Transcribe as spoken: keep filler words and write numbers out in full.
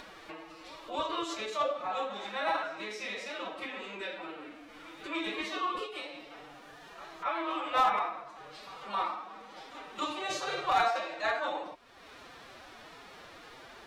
ও তো সেসব ভালো বুঝবে না, দেশে এসে লক্ষ্মীর নিন্দা করবে। তুমি দেখেছো লক্ষ্মীকে? আমি বললাম না মা, মা দক্ষিণেশ্বরে তো আছে, দেখো।